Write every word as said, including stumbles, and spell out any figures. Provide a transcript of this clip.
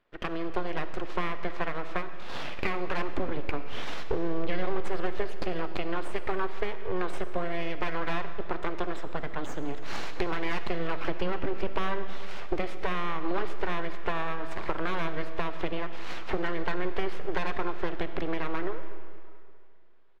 tratamiento de la trufa de Zaragoza a un gran público. Yo digo muchas veces que lo que no se conoce no se puede valorar y por tanto no se puede consumir. De manera que el objetivo principal de esta muestra, de estas jornadas, de esta feria, fundamentalmente es dar a conocer de primera mano